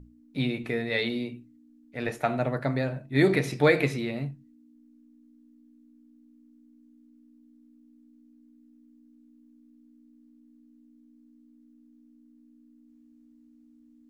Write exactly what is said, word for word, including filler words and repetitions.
y que de ahí el estándar va a cambiar. Yo digo que sí, puede que sí, ¿eh?